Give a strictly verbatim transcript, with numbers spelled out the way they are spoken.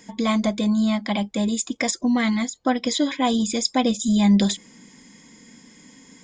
La planta tenía características humanas porque sus raíces parecían dos.